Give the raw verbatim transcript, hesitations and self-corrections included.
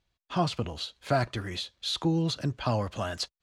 Hospitals, factories, schools, and power plants